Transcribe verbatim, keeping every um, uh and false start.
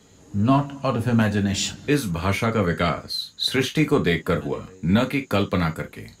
not out of imagination. इस भाषा का विकास सृष्टि को देखकर हुआ, न कि कल्पना करके।